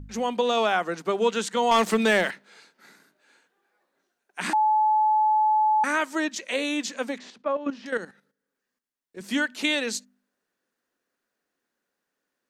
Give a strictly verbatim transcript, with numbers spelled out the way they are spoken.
There's one below average, but we'll just go on from there. Average age of exposure. If your kid is